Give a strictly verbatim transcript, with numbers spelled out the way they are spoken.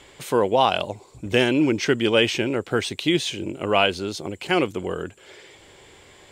for a while. Then, when tribulation or persecution arises on account of the word,